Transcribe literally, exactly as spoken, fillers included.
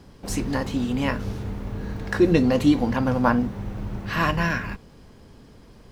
สิบนาทีเนี่ยคือหนึ่งนาทีผมทำไปประมาณห้าหน้า